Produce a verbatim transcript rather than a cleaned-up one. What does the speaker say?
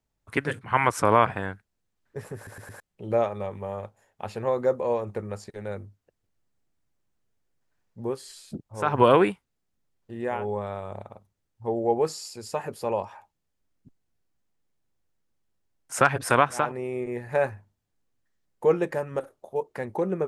اكيد مش محمد صلاح يعني. لا لا، ما عشان هو جاب اه انترناسيونال. بص هقول صاحبه لك. قوي. هو هو بص صاحب صلاح. صاحب صلاح صاحبه. يعني ها، كل كان ما كان كل ما